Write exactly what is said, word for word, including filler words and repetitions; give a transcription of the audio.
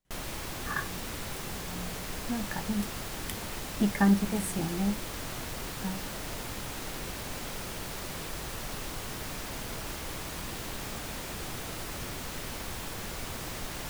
なんかいい、いい感じですよね。はい。